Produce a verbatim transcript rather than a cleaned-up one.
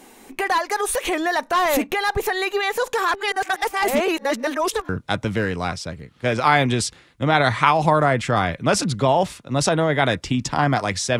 सिक्के डालकर उससे खेलने लगता है। सिक्के ना फिसलने की वजह से उसके हाथ में at the very last second, because I am just, no matter how hard I try, unless it's golf, unless I know I got a tee time at like seven